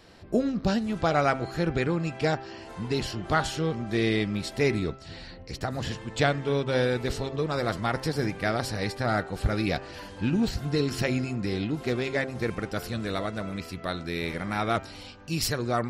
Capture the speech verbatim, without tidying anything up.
Un paño para la mujer Verónica de su paso de misterio. Estamos escuchando de, de fondo una de las marchas dedicadas a esta cofradía. Luz del Zaidín, de Luque Vega, en interpretación de la Banda Municipal de Granada. Y saludamos